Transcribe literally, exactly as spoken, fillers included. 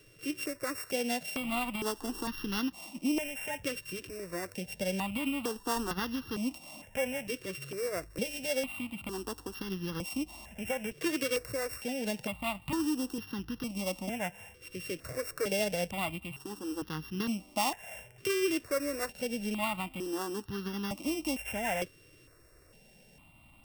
Si c'est un scanner sonore de la conscience humaine, une émission plastique, mouvante, expérimentant de nouvelles formes radiophoniques pour nous détester les idées reçues, puisqu'on n'aime pas trop ça les idées reçues, une sorte de tour de récréation où l'on préfère poser des questions plutôt que d'y répondre, parce que c'est trop scolaire de répondre à des questions, ça ne nous intéresse même pas. Tous les premiers mercredis du mois à vingt et une heures, nous poserons donc une question à la